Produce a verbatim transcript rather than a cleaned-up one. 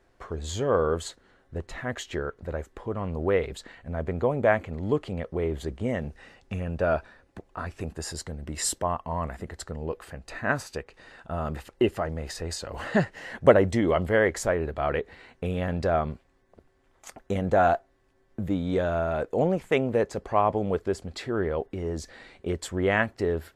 preserves the texture that I've put on the waves. And I've been going back and looking at waves again, and uh, I think this is going to be spot on. I think it's going to look fantastic, um, if, if I may say so. But I do. I'm very excited about it. And um, and uh, the uh, only thing that's a problem with this material is it's reactive